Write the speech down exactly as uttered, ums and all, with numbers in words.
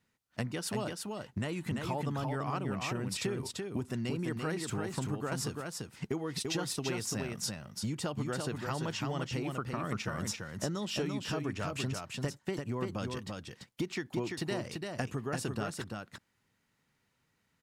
And guess what? And guess what? Now you can now call you can them on call your them auto, on your insurance, auto insurance too, too with the Name Your Price tool from Progressive. Progressive. It works, it just, works the way, just it the way it sounds. You tell Progressive, you tell Progressive how much you want to pay, pay for car insurance, insurance, and they'll show and you coverage, you coverage options that fit, that your, fit budget. your budget. Get your quote, Get your today, quote today at Progressive dot com.